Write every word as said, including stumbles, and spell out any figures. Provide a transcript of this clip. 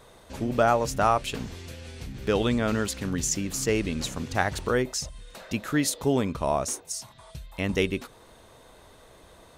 Cool ballast option. Building owners can receive savings from tax breaks, decreased cooling costs, and a dec